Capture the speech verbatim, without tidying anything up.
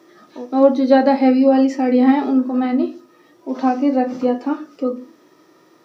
और जो ज़्यादा हैवी वाली साड़ियाँ हैं उनको मैंने उठा के रख दिया था, क्योंकि